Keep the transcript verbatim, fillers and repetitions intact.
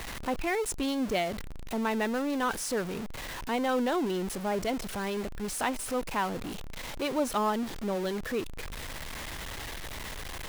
My parents being dead, and my memory not serving, I know no means of identifying the precise locality. It was on Nolan Creek.